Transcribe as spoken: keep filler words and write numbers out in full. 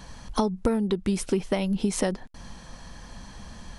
"I'll burn the beastly thing," he said.